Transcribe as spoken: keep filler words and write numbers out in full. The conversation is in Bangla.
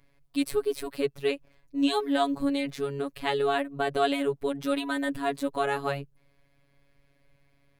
কিছু কিছু ক্ষেত্রে, নিয়ম লঙ্ঘনের জন্য খেলোয়াড় বা দলের উপর জরিমানা ধার্য করা হয়।